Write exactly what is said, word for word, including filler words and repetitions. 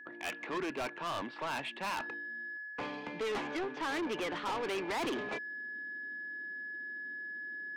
at coda dot com slash tap. There's still time to get holiday ready.